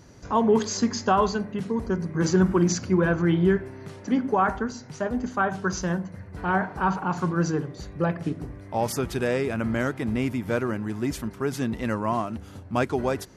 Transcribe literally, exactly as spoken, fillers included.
Almost six thousand people that the Brazilian police kill every year. Three quarters, seventy-five percent, are Af- Afro-Brazilians, black people. Also today, an American Navy veteran released from prison in Iran, Michael White's